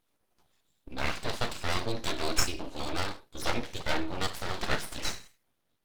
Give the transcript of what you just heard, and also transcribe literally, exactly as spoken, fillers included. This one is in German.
Nach der Vertreibung der dortigen Römer sank die Einwohnerzahl drastisch.